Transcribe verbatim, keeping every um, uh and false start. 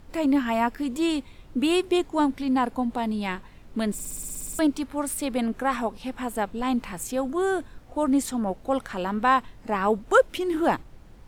फोथायनो हायाखैदि बे भेकुवाम क्लिनार कम्पानिया मोनसे टुइन्टिफ'र सेभेन ग्राहक हेफाजाब लाइन थासेयावबो हरनि समाव कल खालामबा रावबो फिन होआ।